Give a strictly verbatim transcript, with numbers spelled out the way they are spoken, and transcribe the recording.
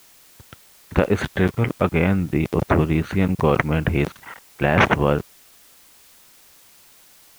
The struggle against the authoritarian government his life was